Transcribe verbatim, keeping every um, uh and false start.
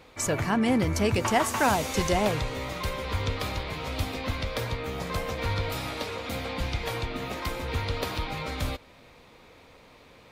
So come in and take a test drive today.